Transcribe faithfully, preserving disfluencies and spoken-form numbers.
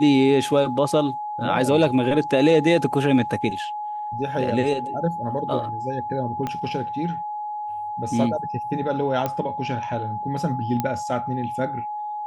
دي شويه بصل، عايز اه، اقول لك من غير التقليه ديت الكشري ما يتاكلش. دي حقيقة. بس التقليه دي. عارف انا برضو اه. يعني زيك كده ما باكلش كشري كتير. بس ساعات امم. بقى بتهفني بقى اللي هو إيه، عايز طبق كشري حالا، نكون مثلا بالليل بقى الساعة اتنين الفجر،